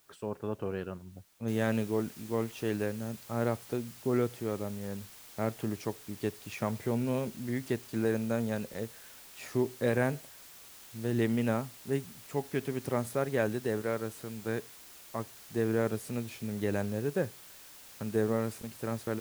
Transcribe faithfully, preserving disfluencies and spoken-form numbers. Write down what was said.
Kısa ortada Torreira'nın da. Yani gol gol şeylerinden her hafta gol atıyor adam yani. Her türlü çok büyük etki. Şampiyonluğun büyük etkilerinden yani e, şu Eren ve Lemina ve çok kötü bir transfer geldi devre arasında. Devre arasını düşündüm gelenleri de. Hani devre arasındaki transferler